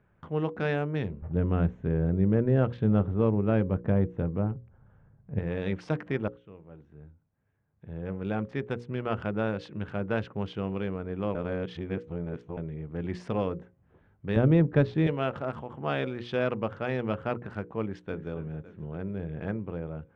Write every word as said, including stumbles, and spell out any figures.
אנחנו לא קיימים למעשה. אני מניח שנחזור אולי בקיץ הבא. הפסקתי לחשוב על זה. ולהמציא את עצמי מחדש, מחדש, כמו שאומרים, אני לא רואה שילסטרני ולשרוד. בימים קשים החוכמה היא להישאר בחיים ואחר כך הכל יסתדר מעצמו, אין, אין ברירה.